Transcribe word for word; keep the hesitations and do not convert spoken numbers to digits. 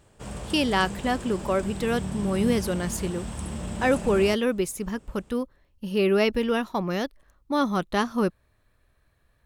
সেই লাখ লাখ লোকৰ ভিতৰত মইও এজন আছিলোঁ আৰু পৰিয়ালৰ বেছিভাগ ফটো হেৰুৱাই পেলোৱাৰ সময়ত মই হতাশ হৈ